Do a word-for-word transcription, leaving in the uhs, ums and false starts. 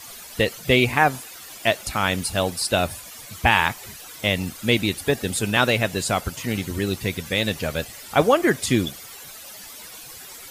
that they have at times held stuff back, and maybe it's bit them. So now they have this opportunity to really take advantage of it. I wonder, too,